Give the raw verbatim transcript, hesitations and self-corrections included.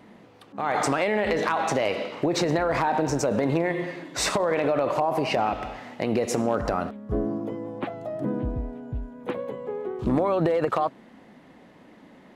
All right, so my internet is out today, which has never happened since I've been here. So we're gonna go to a coffee shop and get some work done. Memorial Day, the coffee